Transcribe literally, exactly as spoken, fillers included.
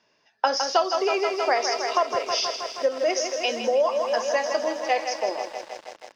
Associated Press published the list in more accessible text form.